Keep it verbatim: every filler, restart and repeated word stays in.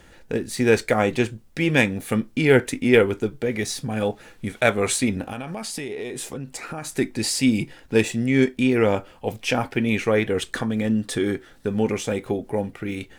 See this guy just beaming from ear to ear with the biggest smile you've ever seen. And I must say, it's fantastic to see this new era of Japanese riders coming into the Motorcycle Grand Prix